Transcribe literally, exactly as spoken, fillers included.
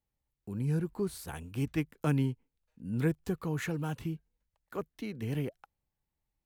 उनीहरूको साङ्गीतिक अनि नृत्य कौशलमाथि कति धेरै